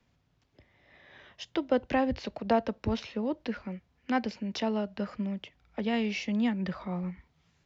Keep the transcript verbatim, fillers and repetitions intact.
Чтобы отправиться куда-то после отдыха, надо сначала отдохнуть, а я еще не отдыхала.